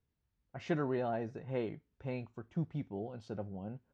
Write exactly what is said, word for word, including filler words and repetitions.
I should have realized that, hey, paying for two people instead of one